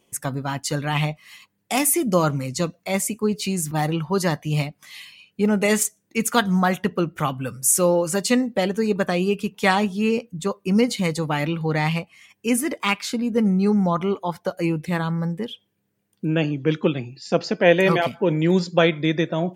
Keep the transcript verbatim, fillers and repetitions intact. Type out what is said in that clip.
इसका विवाद चल रहा है। ऐसे दौर में जब ऐसी कोई चीज़ वायरल हो जाती है, you know there it's got multiple problems. सो सचिन, पहले तो ये बताइए कि क्या ये जो इमेज है जो वायरल हो रहा है, is it actually the new model of the Ayodhya Ram मंदिर? नहीं, बिल्कुल नहीं। सबसे पहले okay. मैं आपको न्यूज़ बाइट दे देता हूँ